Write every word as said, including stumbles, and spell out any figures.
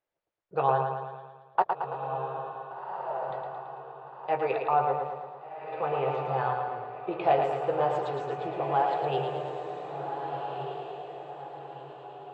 gone. Every August twentieth now, because the messages that people left me